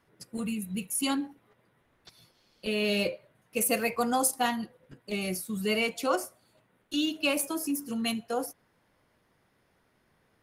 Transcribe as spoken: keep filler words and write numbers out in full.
jurisdicción, eh, que se reconozcan eh, sus derechos y que estos instrumentos